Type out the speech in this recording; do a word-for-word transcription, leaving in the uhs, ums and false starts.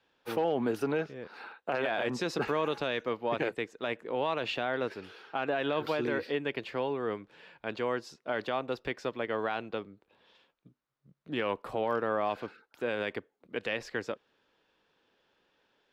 foam, isn't it? Yeah, and, yeah and, it's just a prototype of what yeah. he thinks. Like, what a charlatan! And I love Absolutely. when they're in the control room and George or John just picks up like a random, you know, corner off of the, like a, a desk or something.